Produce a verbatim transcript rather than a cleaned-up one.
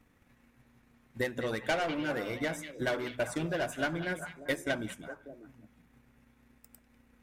Dentro de cada una de ellas, la orientación de las láminas es la misma.